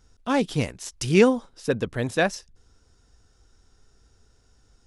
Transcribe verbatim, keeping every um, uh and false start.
"I can't steal," said the princess.